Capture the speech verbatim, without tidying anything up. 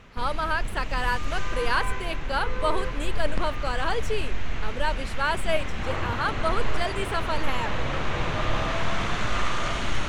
हम अहाँक सकारात्मक प्रयास देखि कऽ बहुत नीक अनुभव कऽ रहल छी। हमरा विश्वास अछि जे अहाँ बहुत जल्दी सफल होयब।